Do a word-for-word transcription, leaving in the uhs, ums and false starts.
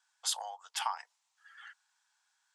all the time.